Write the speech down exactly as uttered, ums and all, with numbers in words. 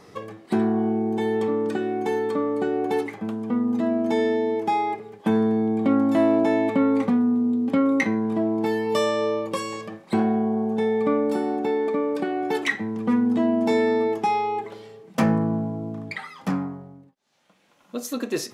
Let's look at this